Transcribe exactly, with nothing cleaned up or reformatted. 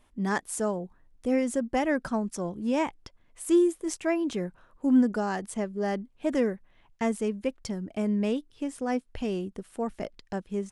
Not so. There is a better counsel yet. Seize the stranger whom the gods have led hither as a victim, and make his life pay the forfeit of his